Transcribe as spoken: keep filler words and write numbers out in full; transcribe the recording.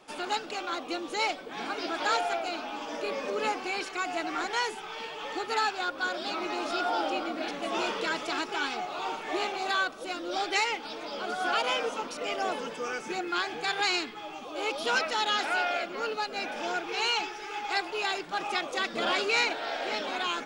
सदन के माध्यम से हम बता सकें कि पूरे देश का जनमानस खुदरा व्यापार में विदेशी पूंजी निवेश के लिए क्या चाहता है। ये मेरा आपसे अनुरोध है और सारे विपक्ष के लोग ये मांग कर रहे हैं। एक सौ चौरासी के रूल वन एट फोर में एफ डी आई पर चर्चा कराइए, ये मेरा